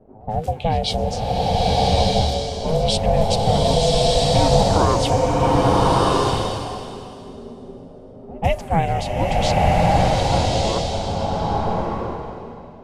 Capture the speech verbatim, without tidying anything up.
Applications. Voice transfer. Eighth graders interested.